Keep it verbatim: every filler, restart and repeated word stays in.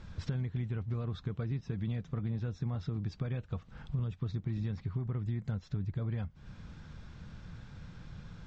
Остальных лидеров белорусской оппозиции обвиняют в организации массовых беспорядков в ночь после президентских выборов девятнадцатого декабря.